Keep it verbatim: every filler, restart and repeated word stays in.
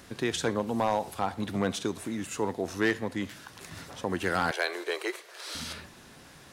In tegenstelling, want normaal vraag ik niet op het moment stilte voor ieders persoonlijke overweging, want die zal een beetje raar zijn nu, denk ik.